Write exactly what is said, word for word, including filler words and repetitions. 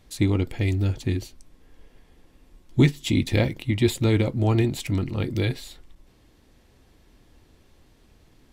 See what a pain that is. With G TEK, you just load up one instrument like this,